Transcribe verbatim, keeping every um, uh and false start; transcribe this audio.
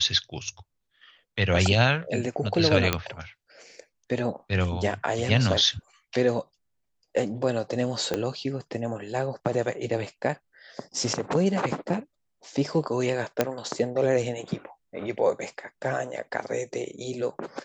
es Cusco. Pero Sí, allá el de no Cusco te lo sabría conozco, confirmar. pero Pero ya, allá allá no no sé. sabemos. Pero eh, bueno, tenemos zoológicos, tenemos lagos para pe- ir a pescar. Si se puede ir a pescar, fijo que voy a gastar unos cien dólares en equipo. Equipo de pesca, caña, carrete, hilo,